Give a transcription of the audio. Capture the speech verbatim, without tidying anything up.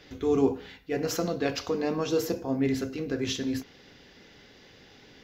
Jednostavno dečko ne može da se pomiri sa tim da više nisi